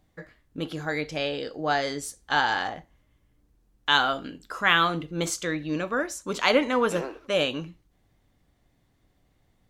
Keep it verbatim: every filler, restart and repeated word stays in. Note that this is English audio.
Miki Hargitay was uh, um, crowned Mister Universe, which I didn't know was a thing.